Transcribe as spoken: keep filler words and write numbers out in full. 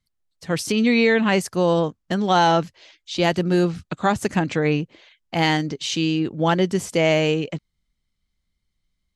her senior year in high school, in love. She had to move across the country and she wanted to stay